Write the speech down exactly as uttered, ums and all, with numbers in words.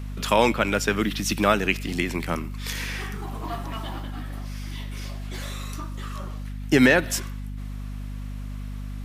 vertrauen kann, dass er wirklich die Signale richtig lesen kann. Ihr merkt,